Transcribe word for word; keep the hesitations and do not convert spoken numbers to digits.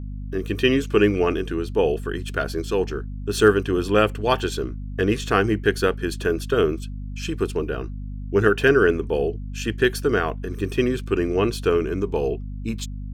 and continues putting one into his bowl for each passing soldier. The servant to his left watches him, and each time he picks up his ten stones, she puts one down. When her ten are in the bowl, she picks them out and continues putting one stone in the bowl each